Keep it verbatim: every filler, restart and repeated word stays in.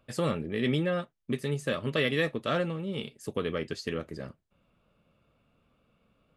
そうなんだよね。で、みんな別にさ、本当はやりたいことあるのに、そこでバイトしてるわけじゃん。